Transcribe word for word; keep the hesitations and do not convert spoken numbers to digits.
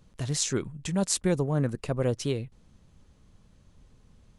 That is true. Do not spare the wine of the cabaretier.